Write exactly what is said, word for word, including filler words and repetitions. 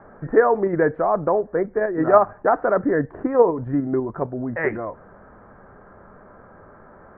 tell me that y'all don't think that? No. Y'all y'all sat up here and killed G New a couple weeks hey. ago.